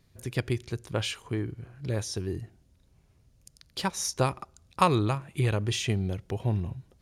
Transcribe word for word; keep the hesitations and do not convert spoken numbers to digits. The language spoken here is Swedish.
I kapitlet vers sju läser vi: Kasta alla era bekymmer på honom,